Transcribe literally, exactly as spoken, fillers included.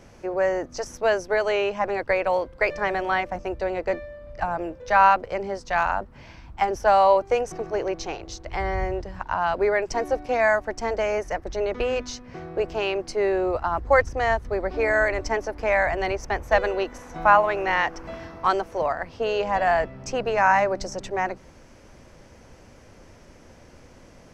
He was just was really having a great old great time in life. I think doing a good um, job in his job, and so things completely changed. And uh, we were in intensive care for ten days at Virginia Beach. We came to uh, Portsmouth. We were here in intensive care, and then he spent seven weeks following that on the floor. He had a T B I, which is a traumatic